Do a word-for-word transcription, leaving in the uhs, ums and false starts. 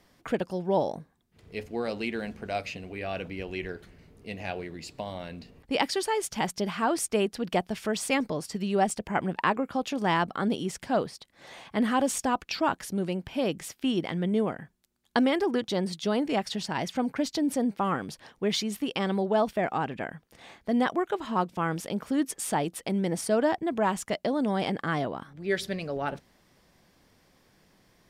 critical role. If we're a leader in production, we ought to be a leader in how we respond. The exercise tested how states would get the first samples to the U S Department of Agriculture lab on the East Coast, and how to stop trucks moving pigs, feed, and manure. Amanda Lutjens joined the exercise from Christensen Farms, where she's the animal welfare auditor. The network of hog farms includes sites in Minnesota, Nebraska, Illinois, and Iowa. We are spending a lot of